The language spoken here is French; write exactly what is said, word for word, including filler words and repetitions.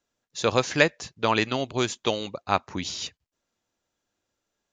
se reflètent dans les nombreuses tombes à puits.